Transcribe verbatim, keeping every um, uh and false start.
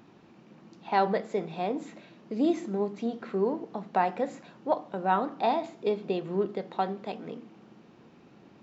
Helmets in hands this motley crew of bikers walk around as if they ruled the polytechnic